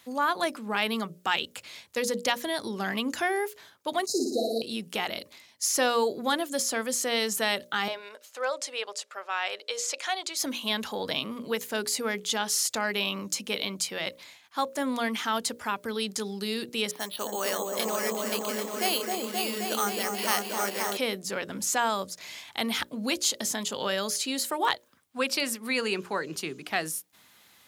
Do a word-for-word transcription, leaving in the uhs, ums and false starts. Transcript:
A lot like riding a bike. There's a definite learning curve, but once you get it, you get it. So one of the services that I'm thrilled to be able to provide is to kind of do some hand-holding with folks who are just starting to get into it. Help them learn how to properly dilute the essential oil in order to make it safe to use on their pet or their kids or themselves, and which essential oils to use for what. Which is really important, too, because